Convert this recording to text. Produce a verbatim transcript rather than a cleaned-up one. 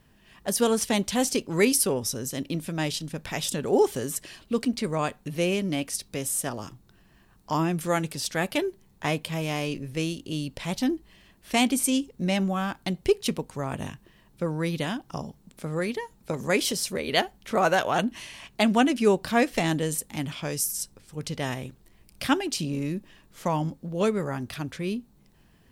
as well as fantastic resources and information for passionate authors looking to write their next bestseller. I'm Veronica Strachan, aka V E Patton, fantasy, memoir and picture book writer, Verita, oh, Verita? Voracious reader, try that one, and one of your co-founders and hosts for today. Coming to you from Woiwurrung country,